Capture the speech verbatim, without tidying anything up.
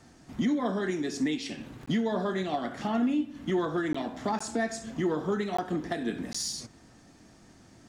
You are hurting this nation. You are hurting our economy. You are hurting our prospects. You are hurting our competitiveness.